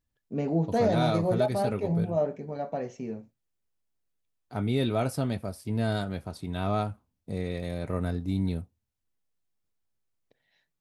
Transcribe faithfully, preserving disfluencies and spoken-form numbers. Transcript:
Me gusta y además Ojalá, digo ojalá que se Yamal, que es un recupere. jugador que juega parecido. A mí del Barça me fascina, me fascinaba eh, Ronaldinho.